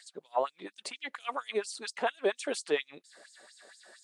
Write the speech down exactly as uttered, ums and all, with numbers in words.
basketball. And the team you're covering is, is kind of interesting.